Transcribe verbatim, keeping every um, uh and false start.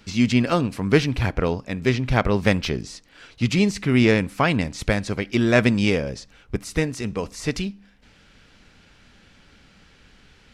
is Eugene Ng from Vision Capital and Vision Capital Ventures. Eugene's career in finance spans over eleven years, with stints in both Citi